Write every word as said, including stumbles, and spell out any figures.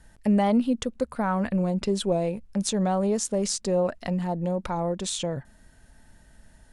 And then he took the crown and went his way, and Sir Melias lay still and had no power to stir.